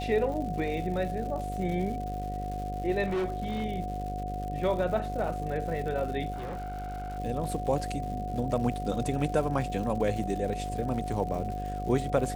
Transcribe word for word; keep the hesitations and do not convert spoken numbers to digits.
cheiram o Bend, mas mesmo assim ele é meio que jogado às traças, né? Se a gente olhar direitinho. Ele é um suporte que não dá muito dano. Antigamente dava mais dano, a U R dele era extremamente roubado. Hoje parece